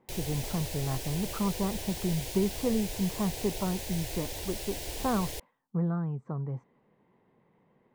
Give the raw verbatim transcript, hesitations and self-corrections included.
In twenty eleven, the project has been bitterly contested by Egypt, which itself relies on this